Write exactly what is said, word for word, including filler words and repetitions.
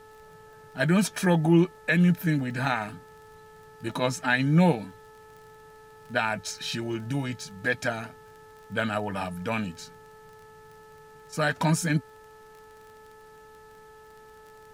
I don't struggle anything with her because I know that she will do it better than I would have done it. So I concentrate